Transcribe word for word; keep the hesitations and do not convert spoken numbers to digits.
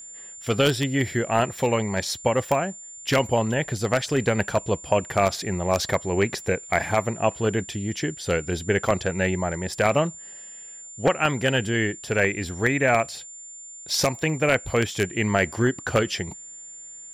For those of you who aren't following my Spotify, jump on there because I've actually done a couple of podcasts in the last couple of weeks that I haven't uploaded to YouTube. So there's a bit of content there you might have missed out on. What I'm going to do today is read out something that I posted in my group coaching.